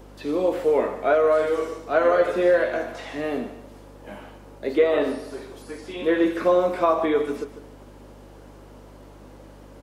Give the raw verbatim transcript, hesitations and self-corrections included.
two oh four. I arrived, I arrived here at ten. Yeah. Again, sixteen. Nearly clone copy of the